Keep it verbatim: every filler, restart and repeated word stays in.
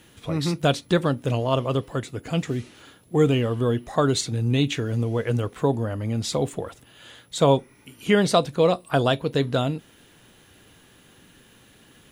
place. Mm-hmm. That's different than a lot of other parts of the country where they are very partisan in nature in the way in their programming and so forth. So here in South Dakota, I like what they've done.